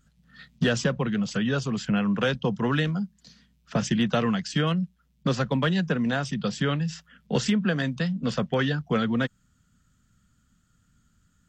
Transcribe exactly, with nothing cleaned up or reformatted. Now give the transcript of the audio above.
ya sea porque nos ayuda a solucionar un reto o problema, facilitar una acción, nos acompaña en determinadas situaciones o simplemente nos apoya con alguna